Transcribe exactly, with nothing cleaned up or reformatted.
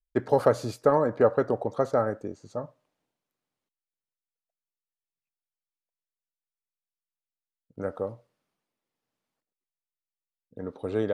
T'es prof assistant et puis après ton contrat s'est arrêté, c'est ça? D'accord. Et le projet, il